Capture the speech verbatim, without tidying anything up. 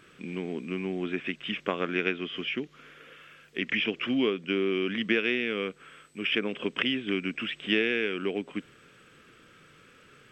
nos, de nos effectifs par les réseaux sociaux. Et puis surtout euh, de libérer euh, nos chefs d'entreprise de, de tout ce qui est le recrutement.